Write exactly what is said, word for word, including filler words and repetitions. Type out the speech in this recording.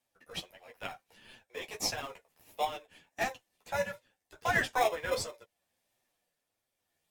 or something like that. Make it sound fun, and kind of, the players probably know something